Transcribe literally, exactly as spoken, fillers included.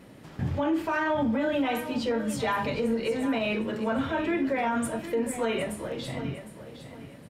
One final really nice feature of this jacket is it is made with one hundred grams of thin slate insulation.